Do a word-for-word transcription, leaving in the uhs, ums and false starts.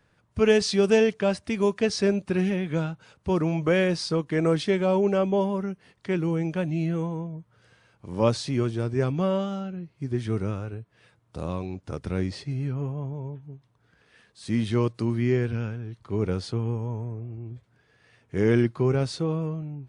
precio del castigo que se entrega por un beso que no llega a un amor que lo engañó. Vacío ya de amar y de llorar tanta traición. Si yo tuviera el corazón, el corazón